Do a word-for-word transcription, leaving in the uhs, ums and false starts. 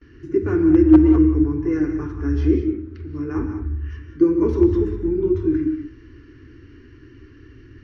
N'hésitez pas à me les donner en commentaire, à partager. Voilà. Donc, on se retrouve pour une autre vie.